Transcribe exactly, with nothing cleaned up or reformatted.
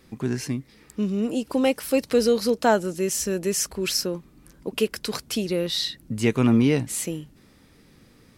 uma coisa assim. Uhum. E como é que foi depois o resultado desse, desse curso? O que é que tu retiras? De economia? Sim.